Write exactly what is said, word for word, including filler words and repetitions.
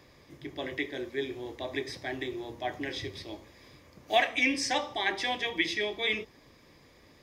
कि political will हो, public spending हो, पार्टनरशिप्स हो, और इन सब पांचों जो विषयों को इन